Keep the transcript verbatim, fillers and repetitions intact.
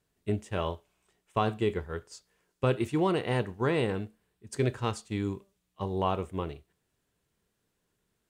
Intel, five gigahertz. But if you want to add RAM, it's going to cost you a lot of money.